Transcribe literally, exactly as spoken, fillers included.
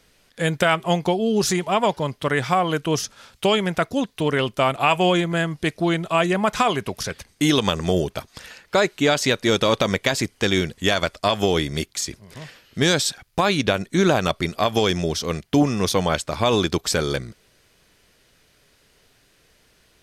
Entä onko uusi avokonttorihallitus toimintakulttuuriltaan avoimempi kuin aiemmat hallitukset? Ilman muuta. Kaikki asiat, joita otamme käsittelyyn, jäävät avoimiksi. Uh-huh. Myös paidan ylänapin avoimuus on tunnusomaista hallituksellemme.